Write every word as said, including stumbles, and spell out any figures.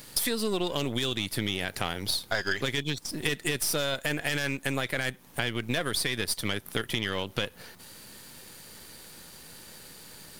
feels a little unwieldy to me at times. I agree. Like it just it it's uh and and and, and like and I I would never say this to my thirteen year old, but